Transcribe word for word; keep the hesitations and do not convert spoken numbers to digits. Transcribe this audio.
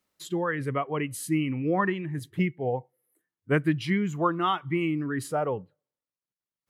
stories about what he'd seen, warning his people that the Jews were not being resettled.